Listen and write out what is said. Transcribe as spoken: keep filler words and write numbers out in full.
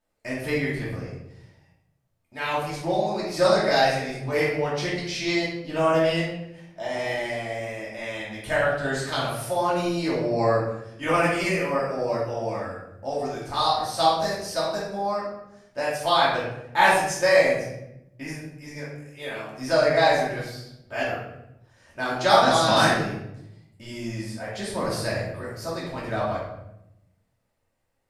and figuratively. Now, if he's rolling with these other guys and he's way more chicken shit, you know what I mean? And, and the character's kind of funny, or, you know what I mean? Or, or, or over the top or something, something more, that's fine. But as it stands, he's, he's gonna, you know, these other guys are just better. Now, John Moxley is, I just want to say, something pointed out by